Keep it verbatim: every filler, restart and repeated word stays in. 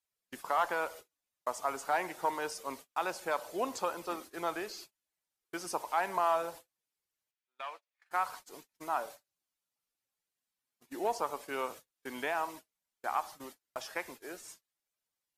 die Frage, was alles reingekommen ist, und alles fährt runter innerlich, bis es auf einmal laut kracht und knallt. Und die Ursache für den Lärm, der absolut erschreckend ist,